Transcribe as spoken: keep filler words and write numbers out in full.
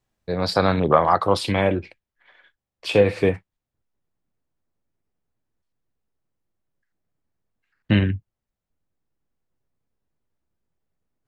مثلا يبقى معاك راس مال. شايف ايه؟ مم.